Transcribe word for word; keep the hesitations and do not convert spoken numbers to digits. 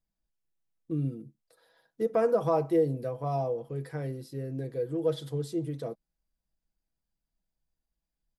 嗯，一般的话，电影的话，我会看一些那个，如果是从兴趣角